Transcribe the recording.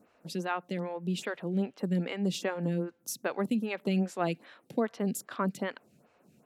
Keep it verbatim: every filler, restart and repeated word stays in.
resources out there, and we'll be sure to link to them in the show notes. But we're thinking of things like portents, content